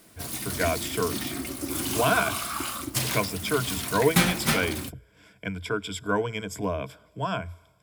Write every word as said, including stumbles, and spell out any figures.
for God's church. Why? Because the church is growing in its faith and the church is growing in its love. Why?